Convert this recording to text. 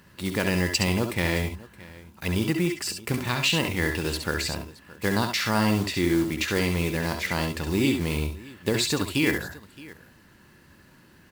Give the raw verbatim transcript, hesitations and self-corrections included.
You've got to entertain, okay, I need to be compassionate here to this person. They're not trying to betray me. They're not trying to leave me. They're still here.